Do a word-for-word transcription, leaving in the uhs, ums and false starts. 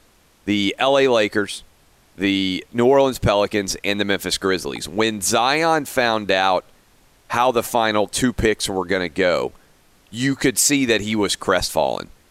the L A Lakers, the New Orleans Pelicans, and the Memphis Grizzlies. When Zion found out how the final two picks were going to go, you could see that he was crestfallen.